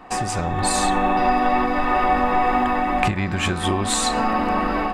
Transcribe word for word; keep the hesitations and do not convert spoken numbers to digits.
precisamos. Querido Jesus,